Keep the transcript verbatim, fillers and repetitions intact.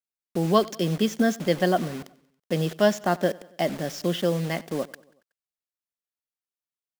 who worked in business development when he first started at the social network.